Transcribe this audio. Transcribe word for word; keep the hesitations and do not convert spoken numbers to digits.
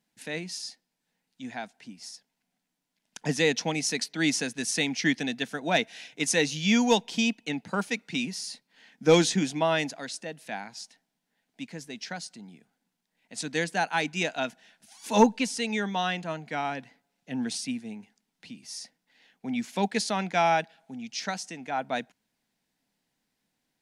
face, you have peace. Isaiah twenty-six three says this same truth in a different way. It says, you will keep in perfect peace those whose minds are steadfast because they trust in you. And so there's that idea of focusing your mind on God and receiving peace. When you focus on God, when you trust in God by